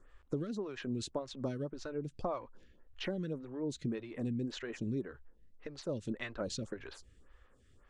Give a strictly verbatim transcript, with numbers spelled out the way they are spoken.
The resolution was sponsored by Representative Poe, chairman of the Rules Committee and administration leader, himself an anti-suffragist.